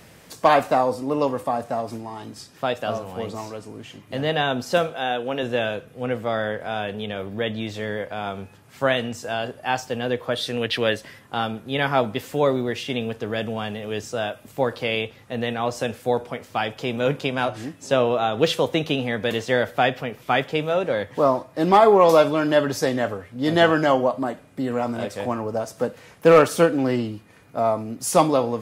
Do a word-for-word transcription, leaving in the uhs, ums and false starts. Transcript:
It's five thousand, a little over five thousand lines. Five thousand lines. Horizontal resolution. Yeah. And then um, some uh, one of the one of our uh, you know Red user um, friends uh, asked another question, which was, um, you know how before we were shooting with the Red one, it was uh, four K, and then all of a sudden four point five K mode came out. Mm-hmm. So uh, wishful thinking here, but is there a five point five K mode? Or well, in my world, I've learned never to say never. You okay. never know what might be around the next okay. corner with us, but there are certainly um, some level of